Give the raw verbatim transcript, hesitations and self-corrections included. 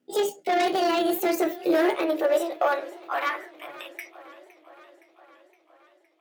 Just provide the largest source of lore and information on Orang.